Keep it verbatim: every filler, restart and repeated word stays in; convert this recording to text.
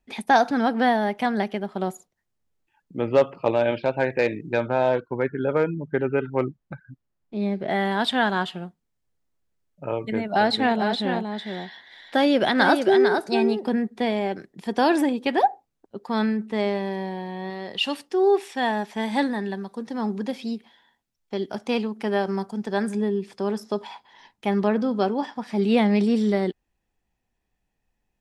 تحسها اصلا وجبة كاملة كده خلاص. بالظبط، خلاص أنا مش عايز حاجة تاني جنبها، كوباية اللبن وكده زي الفل. يبقى عشرة على عشرة. اه كده بجد. يبقى عشرة على يبقى عشرة على عشرة عشرة. طيب انا طيب اصلا أنا يعني أصلا. كنت فطار زي كده، كنت شفته في في هيلن لما كنت موجودة فيه في الاوتيل وكده، لما كنت بنزل الفطار الصبح كان برضو بروح واخليه يعمل لي